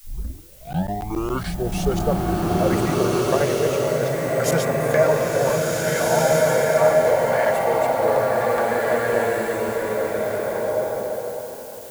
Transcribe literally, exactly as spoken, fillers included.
National system, uh, these people are trying to visualize this. Our system failed to form. They all got the max force.